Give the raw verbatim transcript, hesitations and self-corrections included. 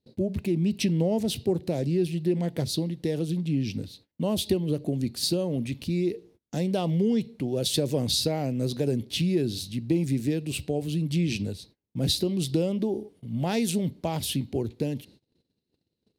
Pública emite novas portarias de demarcação de terras indígenas. Nós temos a convicção de que ainda há muito a se avançar nas garantias de bem viver dos povos indígenas, mas estamos dando mais um passo importante.